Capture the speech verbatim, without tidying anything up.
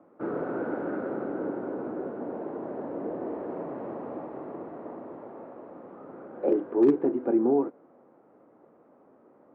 È il poeta di prim'ora